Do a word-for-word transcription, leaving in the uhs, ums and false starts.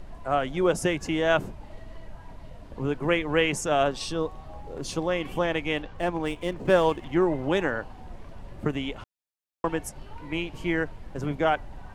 uh, U S A T F with a great race. Uh, Shal Shalane Flanagan, Emily Infeld, your winner for the performance meet here, as we've got